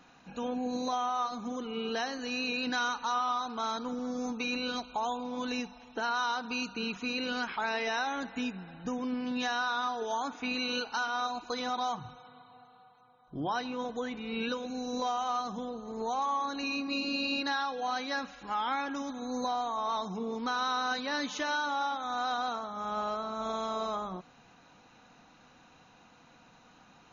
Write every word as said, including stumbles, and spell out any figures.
الله الذين آمنوا بالقول الثابت في الحياة الدنيا وفي الآخرة ويضل الله الظالمين ويفعل الله ما يشاء